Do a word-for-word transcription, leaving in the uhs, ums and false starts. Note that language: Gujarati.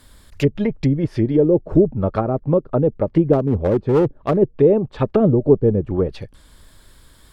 કેટલીક ટીવી સિરિયલો ખૂબ નકારાત્મક અને પ્રતિગામી હોય છે અને તેમ છતાં લોકો તેને જુએ છે.